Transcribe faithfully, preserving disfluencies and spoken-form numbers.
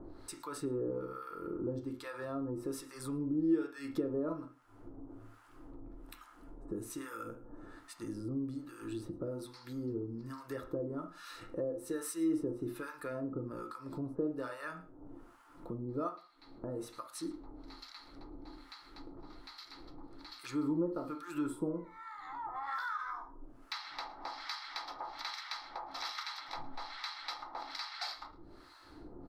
C'est quoi, c'est euh, l'âge des cavernes, et ça c'est des zombies euh, des cavernes. C'est assez... Euh, c'est des zombies de, je sais pas, zombies euh, néandertaliens. Euh, c'est, assez, c'est assez fun quand même comme, euh, comme concept derrière. Donc on y va. Allez, c'est parti. Je vais vous mettre un peu plus de son.